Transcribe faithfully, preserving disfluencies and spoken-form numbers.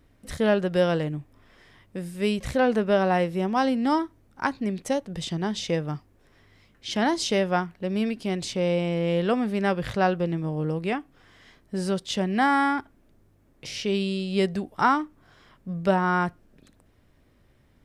התחילה לדבר עלינו. והיא התחילה לדבר עליי, והיא אמרה לי, נועה, את נמצאת בשנה שבע. שנה שבע, למי מכן שלא מבינה בכלל בנומרולוגיה, זאת שנה שהיא ידועה